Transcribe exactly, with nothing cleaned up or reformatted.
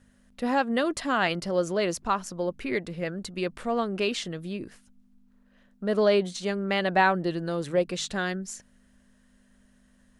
To have no tie until as late as possible appeared to him to be a prolongation of youth. Middle-aged young men abounded in those rakish times.